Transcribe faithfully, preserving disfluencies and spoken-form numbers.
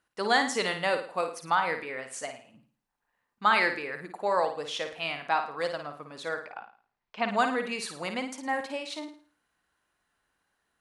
Deleuze in a note quotes Meyerbeer as saying, Meyerbeer, who quarreled with Chopin about the rhythm of a mazurka, "Can one reduce women to notation?"